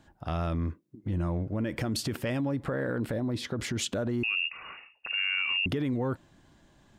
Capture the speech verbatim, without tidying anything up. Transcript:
Um, you know, when it comes to family prayer and family scripture study, getting work